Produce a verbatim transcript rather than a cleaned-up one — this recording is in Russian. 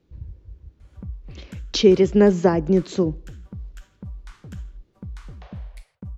через на задницу